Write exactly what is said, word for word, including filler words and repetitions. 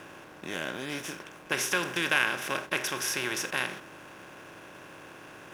Yeah, they need to. They still do that for Xbox Series X.